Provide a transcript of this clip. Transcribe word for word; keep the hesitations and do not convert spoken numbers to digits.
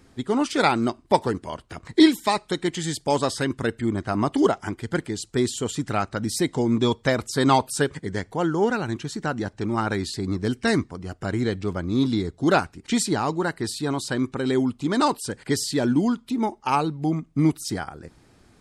Vi conosceranno? Poco importa. Il fatto è che ci si sposa sempre più in età matura, anche perché spesso si tratta di seconde o terze nozze, ed ecco allora la necessità di attenuare i segni del tempo, di apparire giovanili e curati. Ci si augura che siano sempre le ultime nozze, che sia l'ultimo album nuziale.